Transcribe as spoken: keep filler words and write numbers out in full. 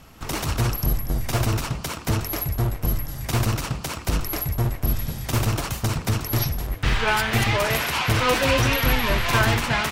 Run for it. Oh baby, when the time comes.